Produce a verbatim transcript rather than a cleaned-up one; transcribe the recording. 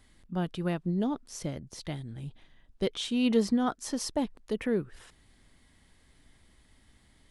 But you have not said, Stanley, that she does not suspect the truth."